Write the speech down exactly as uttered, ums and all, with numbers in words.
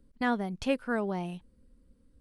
Now then, take her away."